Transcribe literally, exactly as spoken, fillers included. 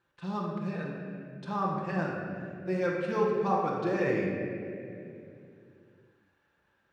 Tom Penn, Tom Penn, they have killed Papa Day.